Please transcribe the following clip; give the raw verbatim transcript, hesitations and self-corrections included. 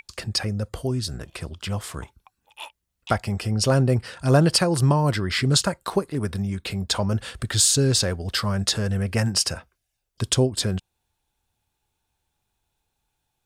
contained the poison that killed Joffrey. Back in King's Landing, Olenna tells Margaery she must act quickly with the new King Tommen because Cersei will try and turn him against her. The talk turns